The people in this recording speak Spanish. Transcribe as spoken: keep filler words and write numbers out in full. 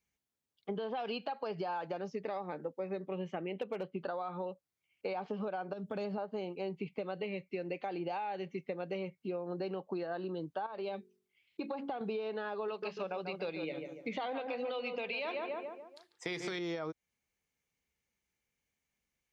Entonces ahorita pues ya, ya no estoy trabajando pues en procesamiento, pero sí trabajo eh, asesorando a empresas en, en sistemas de gestión de calidad, en sistemas de gestión de inocuidad alimentaria, y pues también hago lo que son auditorías. ¿Sí sabes lo que es una auditoría? Sí, soy